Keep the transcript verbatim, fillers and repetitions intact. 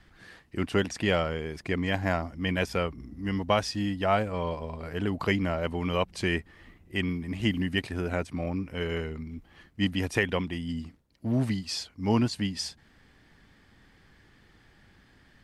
eventuelt sker, sker mere her. Men altså, vi må bare sige, at jeg og, og alle ukrainere er vågnet op til en, en helt ny virkelighed her til morgen. Øh, vi, vi har talt om det i ugevis, månedsvis.